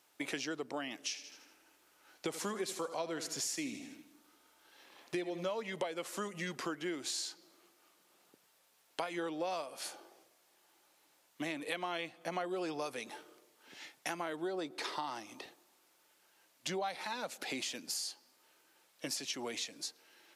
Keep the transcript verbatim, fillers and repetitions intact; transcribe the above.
because you're the branch. The fruit is for others to see. They will know you by the fruit you produce, by your love. Man, am I, am I really loving? Am I really kind? Do I have patience in situations?